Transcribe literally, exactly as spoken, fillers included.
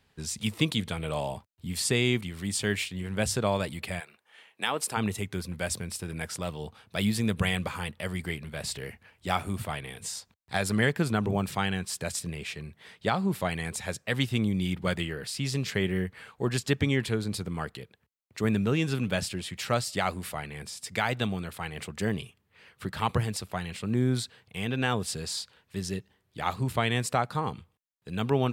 You think you've done it all. You've saved, you've researched, and you've invested all that you can. Now it's time to take those investments to the next level by using the brand behind every great investor, Yahoo Finance. As America's number one finance destination, Yahoo Finance has everything you need, whether you're a seasoned trader or just dipping your toes into the market. Join the millions of investors who trust Yahoo Finance to guide them on their financial journey. For comprehensive financial news and analysis, visit yahoo finance dot com, the number one